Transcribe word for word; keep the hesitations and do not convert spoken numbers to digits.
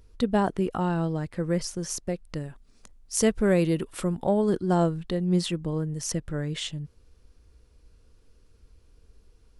about the isle like a restless spectre, separated from all it loved and miserable in the separation.